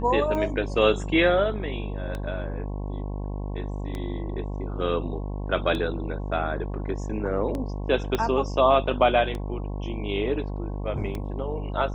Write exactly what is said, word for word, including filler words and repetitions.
ter também Pois pessoas que amem a, a esse, esse, esse ramo trabalhando nessa área, porque senão, se as a pessoas po só trabalharem por dinheiro exclusivamente, não, as